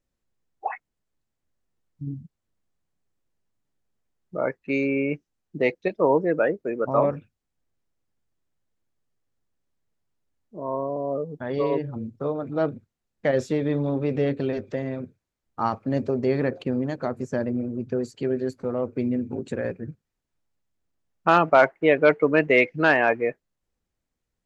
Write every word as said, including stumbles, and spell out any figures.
बाकी देखते तो होगे भाई, कोई बताओ। और और तो भाई हम तो मतलब कैसी भी मूवी देख लेते हैं। आपने तो देख रखी होंगी ना काफी सारी मूवी, तो इसकी वजह से थोड़ा ओपिनियन पूछ रहे थे। हाँ, बाकी अगर तुम्हें देखना है आगे